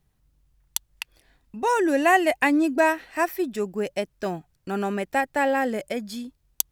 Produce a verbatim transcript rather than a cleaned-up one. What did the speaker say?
Bɔlu la le anyigba hafi dzogoe etɔ̃ nɔnɔmetata la le edzi.